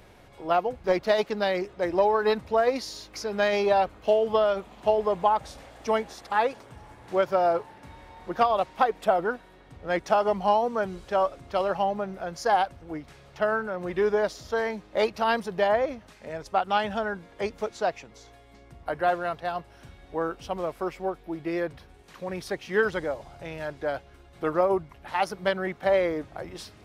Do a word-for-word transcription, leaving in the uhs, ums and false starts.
level. They take and they, they lower it in place, and they uh, pull the pull the box joints tight with a, we call it a pipe tugger, and they tug them home until, until they're home and, and set. We turn and we do this thing eight times a day, and it's about nine hundred eight foot sections. I drive around town where some of the first work we did twenty-six years ago, and uh, the road hasn't been repaved. I used